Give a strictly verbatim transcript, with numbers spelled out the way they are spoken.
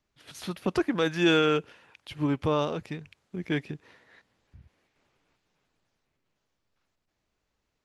C'est pas toi qui m'a dit euh, tu pourrais pas. Ok, ok, ok.